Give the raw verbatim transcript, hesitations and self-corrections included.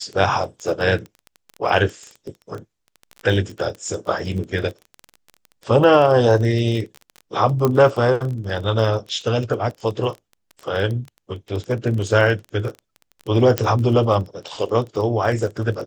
سباحة زمان، وعارف الكواليتي بتاعت السباحين وكده. فانا يعني الحمد لله فاهم، يعني انا اشتغلت معاك فتره، فاهم، كنت كابتن مساعد كده. ودلوقتي الحمد لله بقى اتخرجت اهو، وعايز ابتدي بقى